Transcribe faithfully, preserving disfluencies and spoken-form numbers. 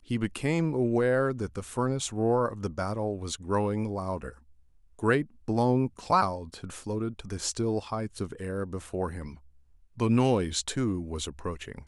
He became aware that the furnace roar of the battle was growing louder. Great blown clouds had floated to the still heights of air before him. The noise, too, was approaching.